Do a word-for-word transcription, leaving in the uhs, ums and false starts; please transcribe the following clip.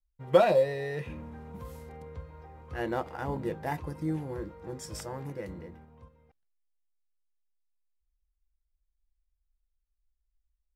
Bye. And I will get back with you once the song had ended.